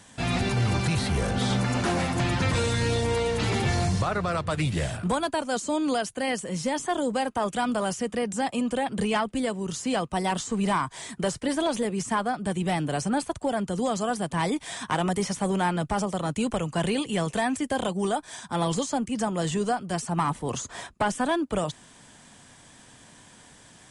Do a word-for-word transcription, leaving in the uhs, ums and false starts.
Notícies. Bàrbara Padilla. Bona tarda, són les tres. Ja s'ha reobert el tram de la C tretze entre Rialp i Llavorsí, al Pallars Sobirà. Després de l'esllavissada de divendres. Han estat quaranta-dues hores de tall. Ara mateix s'està donant pas alternatiu per un carril i el trànsit es regula en els dos sentits amb l'ajuda de semàfors. Passaran, però...